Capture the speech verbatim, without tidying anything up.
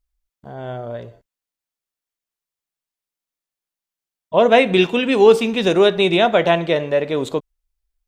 हाँ भाई। और भाई बिल्कुल भी वो सीन की ज़रूरत नहीं थी हाँ पठान के अंदर के उसको